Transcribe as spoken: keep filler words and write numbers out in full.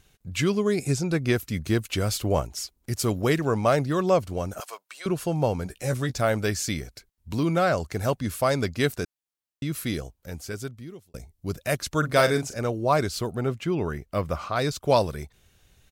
Jewelry isn't a gift you give just once. It's a way to remind your loved one of a beautiful moment every time they see it. Blue Nile can help you find the gift that you feel and says it beautifully. With expert guidance and a wide assortment of jewelry of the highest quality,